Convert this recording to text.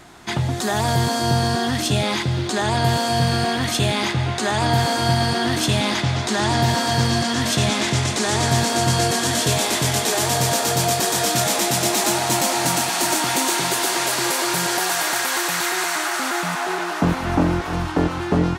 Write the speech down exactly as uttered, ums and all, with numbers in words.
Love, yeah, love, yeah, love, yeah, love, yeah, love, yeah,